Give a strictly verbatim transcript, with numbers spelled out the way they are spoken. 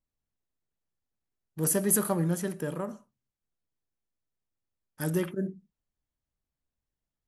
¿Vos has visto Camino hacia el terror? Haz de cuen-